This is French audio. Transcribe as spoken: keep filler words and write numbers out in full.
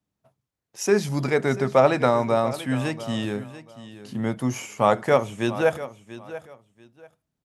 Tu sais, je voudrais te, te parler d'un d'un sujet qui, euh, qui me touche enfin, à cœur, je vais dire.